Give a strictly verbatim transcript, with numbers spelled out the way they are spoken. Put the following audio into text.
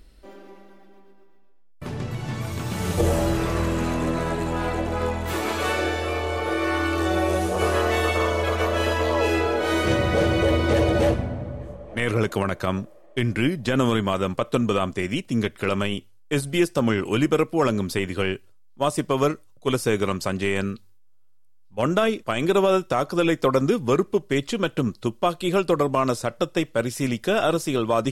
நேயர்களுக்கு வணக்கம். இன்று ஜனவரி மாதம் பத்தொன்பதாம் தேதி திங்கட்கிழமை. எஸ்பிஎஸ் தமிழ் ஒலிபரப்பு வழங்கும் செய்திகள். வாசிப்பவர் குலசேகரம் சஞ்சயன். பொண்டாய் பயங்கரவாத தாக்குதலை தொடர்ந்து வெறுப்பு பேச்சு மற்றும் துப்பாக்கிகள் தொடர்பான சட்டத்தை பரிசீலிக்க அரசியல்வாதி